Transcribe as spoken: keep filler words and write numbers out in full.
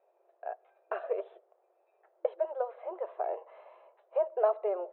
Ach, ich, ich bin bloß hingefallen. Hinten auf dem